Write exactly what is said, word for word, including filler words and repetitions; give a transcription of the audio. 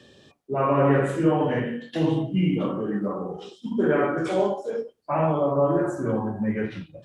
la variazione positiva per il lavoro, tutte le altre forze hanno la variazione negativa.